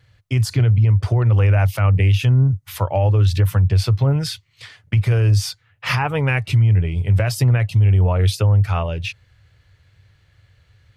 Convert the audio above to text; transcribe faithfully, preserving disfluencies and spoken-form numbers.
it's going to be important to lay that foundation for all those different disciplines, because having that community, investing in that community while you're still in college,